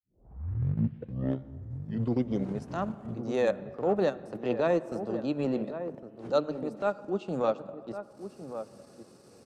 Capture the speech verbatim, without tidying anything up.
к другим местам, где кровля сопрягается с другими элементами. В данных местах очень важно